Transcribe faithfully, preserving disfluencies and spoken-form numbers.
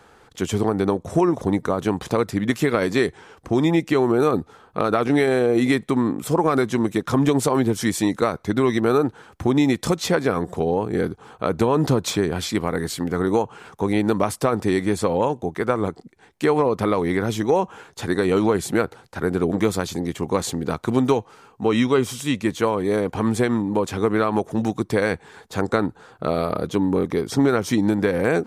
저 죄송한데 너무 코를 고니까 좀 부탁을 드리 이렇게 가야지 본인이 깨우면은 아, 나중에 이게 좀 서로 간에 좀 이렇게 감정 싸움이 될 수 있으니까 되도록이면은 본인이 터치하지 않고 예, 아, don't touch 하시기 바라겠습니다. 그리고 거기 있는 마스터한테 얘기해서 꼭 깨달라 깨워 달라고 얘기를 하시고 자리가 여유가 있으면 다른 데로 옮겨서 하시는 게 좋을 것 같습니다. 그분도 뭐 이유가 있을 수 있겠죠. 예, 밤샘 뭐 작업이나 뭐 공부 끝에 잠깐 아, 좀 뭐 이렇게 숙면할 수 있는데